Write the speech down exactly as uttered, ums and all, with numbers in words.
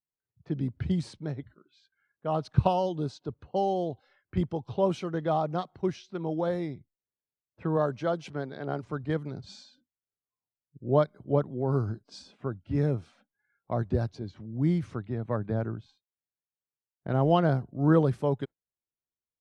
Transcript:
to be peacemakers. God's called us to pull people closer to God, not push them away through our judgment and unforgiveness. What, what words? Forgive our debts as we forgive our debtors. And I want to really focus